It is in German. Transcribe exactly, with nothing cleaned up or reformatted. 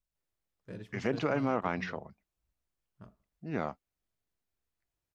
Werde ich mir vielleicht eventuell mal mal angucken. reinschauen. Ja. Ja,